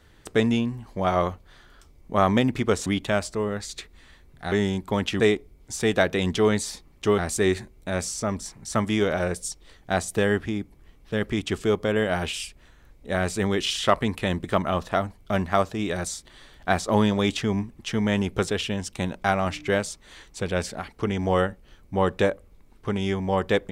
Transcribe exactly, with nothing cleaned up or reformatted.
spending while while many people retail stores are going to say, say that they enjoy enjoy say as some some view as as therapy therapy to feel better, as as in which shopping can become unhealthy, as as owning way too too many possessions can add on stress, such as putting more more debt putting you more debt